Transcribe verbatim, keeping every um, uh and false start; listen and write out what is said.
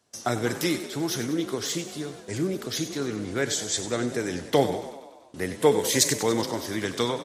Advertir, somos el único sitio, el único sitio del universo, seguramente del todo, del todo, si es que podemos concebir el todo,